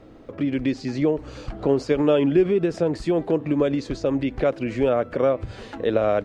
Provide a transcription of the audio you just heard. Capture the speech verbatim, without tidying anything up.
A pris de décision concernant une levée des sanctions contre le Mali ce samedi quatre juin à Accra. Elle a